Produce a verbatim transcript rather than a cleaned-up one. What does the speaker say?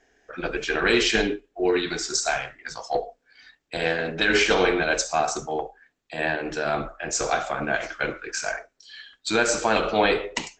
another generation, or even society as a whole. And they're showing that it's possible, and um, and so I find that incredibly exciting. So that's the final point.